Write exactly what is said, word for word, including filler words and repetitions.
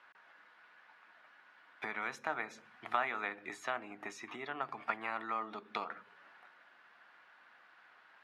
Pero esta vez, Violet y Sunny decidieron acompañarlo al doctor.